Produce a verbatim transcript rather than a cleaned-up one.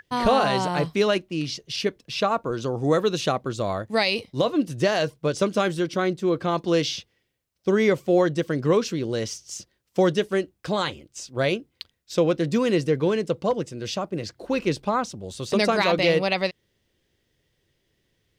Because uh. I feel like these shipped shoppers, or whoever the shoppers are, right. love them to death, but sometimes they're trying to accomplish three or four different grocery lists for different clients, right? So what they're doing is they're going into Publix and they're shopping as quick as possible. So sometimes and they're grabbing I'll get whatever. They-